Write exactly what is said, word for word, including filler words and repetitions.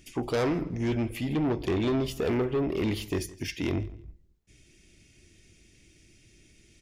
Programm würden viele Modelle nicht einmal den Elchtest bestehen.